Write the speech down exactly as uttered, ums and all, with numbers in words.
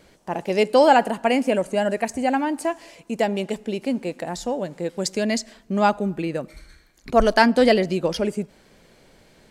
para que dé toda la transparencia a los ciudadanos de Castilla-La Mancha y también que explique en qué caso o en qué cuestiones no ha cumplido. Por lo tanto, ya les digo, solicito